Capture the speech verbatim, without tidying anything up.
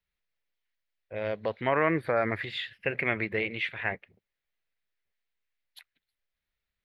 أه بتمرن، فمفيش السلك ما بيضايقنيش في حاجة.